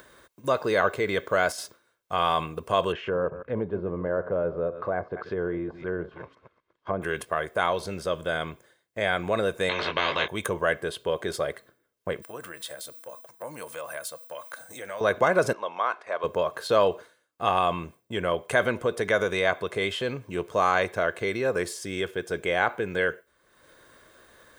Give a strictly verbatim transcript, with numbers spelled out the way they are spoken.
Luckily, Arcadia Press, um, the publisher, Images of America is a classic series. There's hundreds, probably thousands of them. And one of the things about, like, we could write this book is, like, wait, Woodridge has a book. Romeoville has a book. You know, like, why doesn't Lamont have a book? So, um, you know, Kevin put together the application. You apply to Arcadia. They see if it's a gap in their